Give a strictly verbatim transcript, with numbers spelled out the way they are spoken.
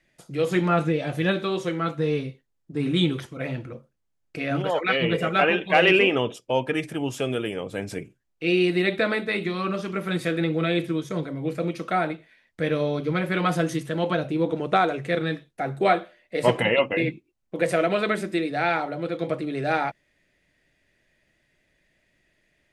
Yo soy más de, al final de todo, soy más de, de Linux, por ejemplo. Que aunque se No, habla, aunque se eh, habla Kali, poco de Kali eso, Linux o qué distribución de Linux en sí. y directamente yo no soy preferencial de ninguna distribución, que me gusta mucho Kali, pero yo me refiero más al sistema operativo como tal, al kernel tal cual. Ese Ok, punto ok. que- porque si hablamos de versatilidad, hablamos de compatibilidad,